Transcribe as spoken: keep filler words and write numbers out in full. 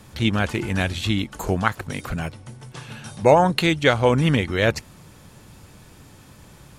قیمت انرژی کمک می کند. بانک جهانی می گوید